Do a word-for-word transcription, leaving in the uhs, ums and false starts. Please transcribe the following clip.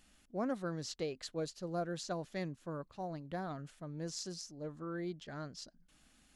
One of her mistakes was to let herself in for a calling down from Missus Livery Johnson.